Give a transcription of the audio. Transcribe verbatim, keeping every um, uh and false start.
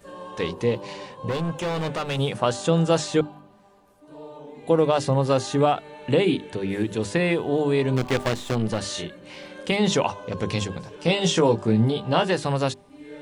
ていて、勉強のためにファッション雑誌を、ところがその雑誌はレイという女性 オーエル 向けファッション雑誌。賢章、あ、やっぱり賢章くんだ。賢章くんになぜその雑誌